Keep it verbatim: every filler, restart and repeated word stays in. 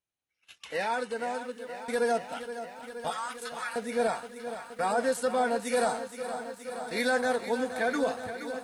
එයාට ජනාධිපති කරගත්තා. නැති කරා. රාජ්‍ය සභාව නැති කරා. ශ්‍රී ලංකාවේ කොඳු කැඩුවා.